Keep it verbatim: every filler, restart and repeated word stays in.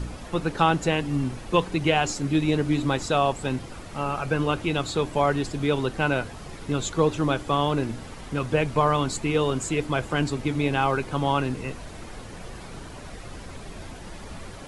put the content and book the guests and do the interviews myself. And uh, I've been lucky enough so far just to be able to kind of, you know, scroll through my phone and, you know, beg, borrow, and steal and see if my friends will give me an hour to come on and,